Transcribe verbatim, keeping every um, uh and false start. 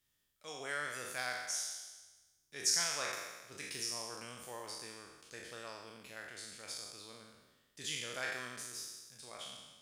aware of the fact, it's kind of like what the kids and all were known for was they were they played all the women characters and dressed up as women. Did you know that going into this, into watching?